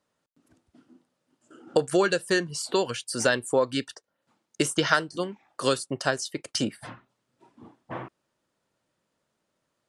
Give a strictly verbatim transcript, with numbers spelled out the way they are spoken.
Obwohl der Film historisch zu sein vorgibt, ist die Handlung größtenteils fiktiv.